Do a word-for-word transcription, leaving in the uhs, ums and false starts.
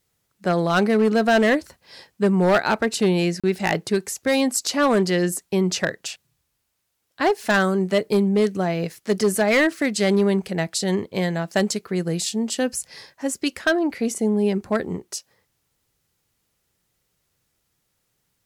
The longer we live on earth, the more opportunities we've had to experience challenges in church. I've found that in midlife, the desire for genuine connection and authentic relationships has become increasingly important.